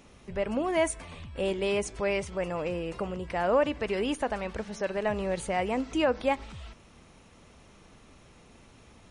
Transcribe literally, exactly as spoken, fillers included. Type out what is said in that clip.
Bermúdez. Él es, pues, bueno, eh, comunicador y periodista, también profesor de la Universidad de Antioquia.